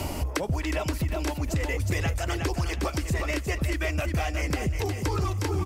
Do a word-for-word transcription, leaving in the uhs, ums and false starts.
Obulira musira ngo muchere. Pera kana ngo mune pa michene. Teti benga kanene.